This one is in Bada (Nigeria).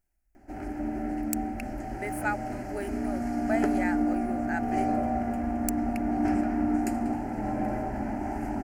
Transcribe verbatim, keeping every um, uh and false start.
Befakumbuenyo baya oyo ablenyo.